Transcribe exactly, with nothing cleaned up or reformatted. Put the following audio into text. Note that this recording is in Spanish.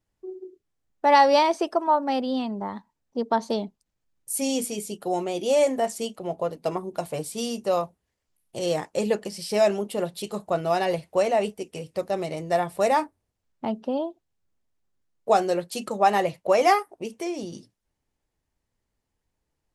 Pero había así como merienda, tipo así. Sí, sí, sí, como merienda, sí, como cuando te tomas un cafecito. Eh, es lo que se llevan mucho los chicos cuando van a la escuela, ¿viste? Que les toca merendar afuera. Aquí. Cuando los chicos van a la escuela, ¿viste? Y